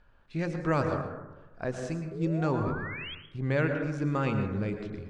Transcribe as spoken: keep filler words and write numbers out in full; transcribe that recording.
He has a brother. I think you know him. He married Lise Meinen lately.